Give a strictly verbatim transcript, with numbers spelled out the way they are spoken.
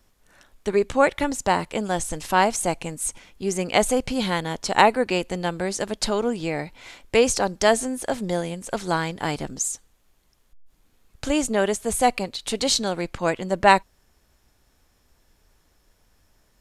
The report comes back in less than five seconds using S A P HANA to aggregate the numbers of a total year based on dozens of millions of line items. Please notice the second traditional report in the back.